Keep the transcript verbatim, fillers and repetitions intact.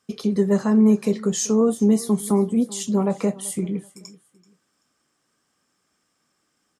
et qu'il devait ramener quelque chose, met son sandwich dans la capsule.